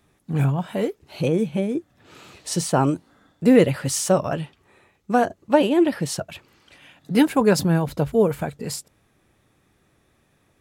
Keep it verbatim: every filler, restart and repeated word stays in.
Ja, hej. Hej, hej. Susanne, du är regissör. Va, vad är en regissör? Det är en fråga som jag ofta får faktiskt.